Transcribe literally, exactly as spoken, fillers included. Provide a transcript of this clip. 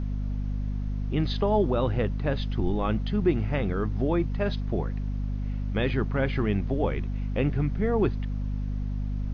Install wellhead test tool on tubing hanger void test port. Measure pressure in void and compare with